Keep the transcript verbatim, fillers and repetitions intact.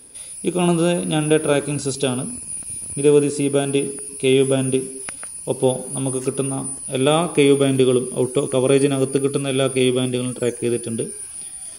ഈ കാണുന്നത് ഞാൻ എൻ്റെ ട്രാക്കിംഗ് സിസ്റ്റമാണ്. നിരവധി C band, K U band, ഒപ്പം നമുക്ക് കിട്ടുന്ന എല്ലാ കെ യു ബാൻഡുകളും ഔട്ട് കവറേജിനകത്ത് കിട്ടുന്ന എല്ലാ കെ യു ബാൻഡുകളും ട്രാക്ക് ചെയ്തിട്ടുണ്ട്.